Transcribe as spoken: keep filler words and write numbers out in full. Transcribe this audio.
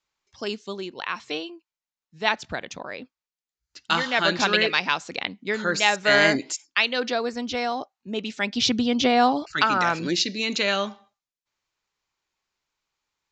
playfully laughing, that's predatory. You're never coming in my house again. You're percent. never. I know Joe is in jail. Maybe Frankie should be in jail. Frankie um, definitely should be in jail.